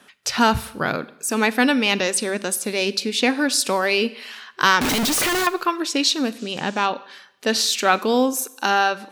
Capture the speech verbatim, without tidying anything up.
tough road. So my friend Amanda is here with us today to share her story um, and just kind of have a conversation with me about the struggles of